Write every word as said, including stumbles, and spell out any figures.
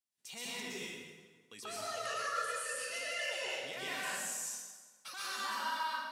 Tended. Please.